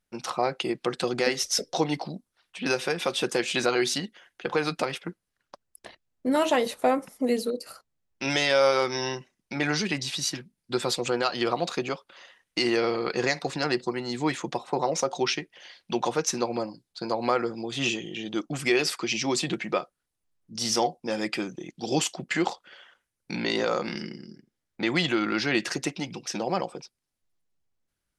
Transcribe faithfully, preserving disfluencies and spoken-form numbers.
Track et Poltergeist, premier coup, tu les as fait, enfin tu, as- tu les as réussi, puis après les autres t'arrives plus. Non, j'arrive pas, les autres. Mais, euh, mais le jeu il est difficile, de façon générale, il est vraiment très dur. Et, euh, et rien que pour finir les premiers niveaux, il faut parfois vraiment s'accrocher. Donc en fait c'est normal, hein. C'est normal, moi aussi j'ai j'ai de ouf galères, sauf que j'y joue aussi depuis bah, dix ans, mais avec euh, des grosses coupures. Mais, euh, mais oui, le, le jeu il est très technique, donc c'est normal en fait.